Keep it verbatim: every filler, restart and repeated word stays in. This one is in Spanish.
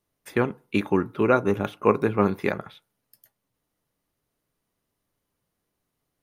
Educación y Cultura de las Cortes Valencianas.